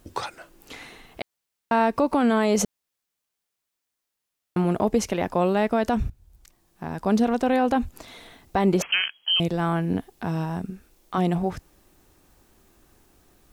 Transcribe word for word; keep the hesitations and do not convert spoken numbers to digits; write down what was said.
mukana? Kokonais mun opiskelijakollegoita konservatoriolta. Bändissä meillä on ää, Aino Huht